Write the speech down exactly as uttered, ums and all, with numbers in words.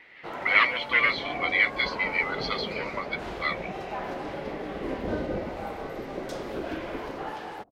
Veamos todas sus variantes y diversas formas de jugarlo.